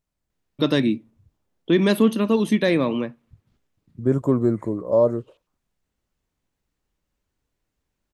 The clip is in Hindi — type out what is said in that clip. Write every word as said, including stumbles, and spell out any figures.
कथा की। तो ये मैं सोच रहा था उसी टाइम आऊं मैं। बिल्कुल बिल्कुल। और